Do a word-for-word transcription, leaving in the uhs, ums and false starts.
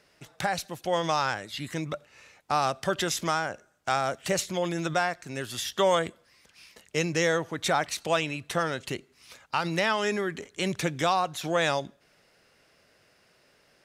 passed before my eyes. You can uh, purchase my uh, testimony in the back, and there's a story in there which I explain eternity. I'm now entered into God's realm.